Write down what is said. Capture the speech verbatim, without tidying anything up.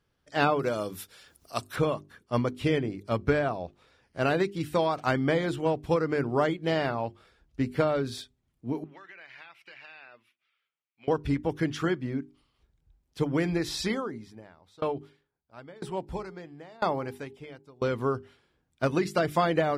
out of a Cook, a McKinney, a Bell. And I think he thought, I may as well put him in right now because we're going to have to have more people contribute to win this series now. So I may as well put him in now, and if they can't deliver, at least I find out